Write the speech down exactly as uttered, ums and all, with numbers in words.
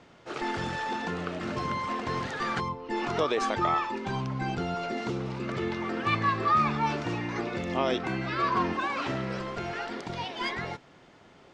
どうでしたか？はい。